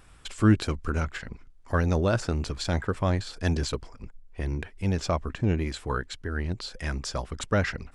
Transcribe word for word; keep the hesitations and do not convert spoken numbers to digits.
fruits of production are in the lessons of sacrifice and discipline, and in its opportunities for experience and self-expression.